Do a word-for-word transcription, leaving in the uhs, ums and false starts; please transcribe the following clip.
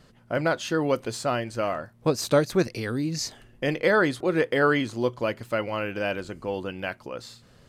I'm not sure what the signs are. Well, it starts with Aries. And Aries, what did Aries look like if I wanted that as a golden necklace?